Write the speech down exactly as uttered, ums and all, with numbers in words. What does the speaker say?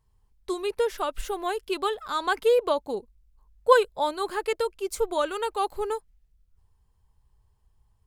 তুমি তো সবসময় কেবল আমাকেই বকো, কই অনঘাকে তো কিছু বলো না কখনো?